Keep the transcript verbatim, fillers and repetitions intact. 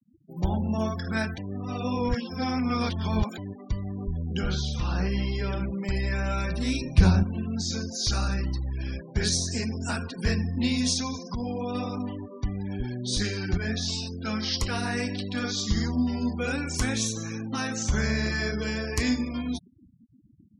Mommerkvært og tøj, das feiern wir die ganze Zeit, bis in Advent nie so gut. Silvester steigt das Jubelfest, my favorite.